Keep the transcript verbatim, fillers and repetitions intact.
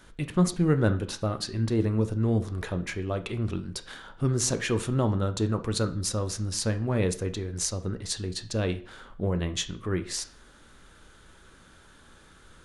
It must be remembered that, in dealing with a northern country like England, homosexual phenomena do not present themselves in the same way as they do in southern Italy today, or in ancient Greece.